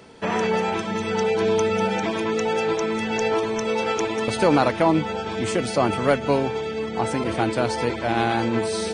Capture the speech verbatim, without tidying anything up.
Still Maricon, you should have signed for Red Bull. I think you're fantastic, and